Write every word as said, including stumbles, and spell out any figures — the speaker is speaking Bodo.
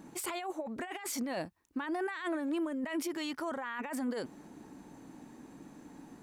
सायाव हब्रागासिनो मानोना आं नोंनि मोनदांथि गैयैखौ रागा जोंदों।